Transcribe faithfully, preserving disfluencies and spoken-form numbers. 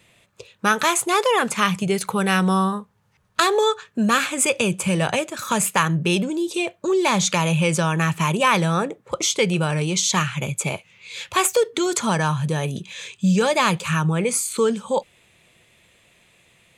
من قصد ندارم تهدیدت کنم ها. اما محض اطلاعت خواستم بدونی که اون لشکر هزار نفری الان پشت دیوارای شهرته. پس تو دو تا راه داری، یا در کمال صلح و